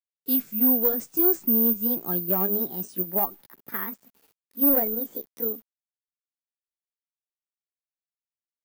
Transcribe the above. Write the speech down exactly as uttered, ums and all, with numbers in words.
If you were still sneezing or yawning as you walked past, you will miss it too.